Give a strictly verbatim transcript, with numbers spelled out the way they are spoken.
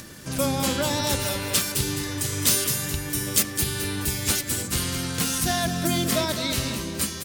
Forever. Separate body.